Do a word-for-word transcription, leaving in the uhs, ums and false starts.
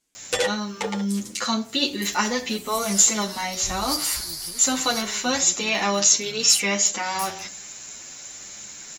Um, compete with other people instead of myself. So for the first day, I was really stressed out.